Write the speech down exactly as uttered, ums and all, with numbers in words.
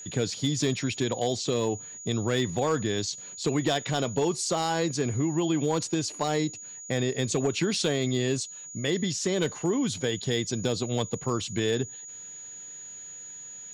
because he's interested also in Rey Vargas. So we got kind of both sides and who really wants this fight. And, it, and so what you're saying is maybe Santa Cruz vacates and doesn't want the purse bid.